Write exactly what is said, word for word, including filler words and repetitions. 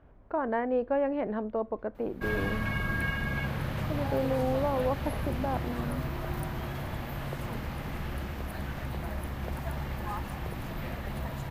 ก่อนหน้านี้ก็ยังเห็นทำตัวปกติดีไม่ได้รู้หรอกว่าเขาคิดแบบนั้น